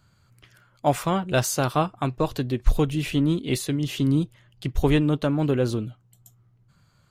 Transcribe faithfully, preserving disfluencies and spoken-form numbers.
Enfin, la Sahara importe des produits finis et semi-finis qui proviennent notamment de la zone.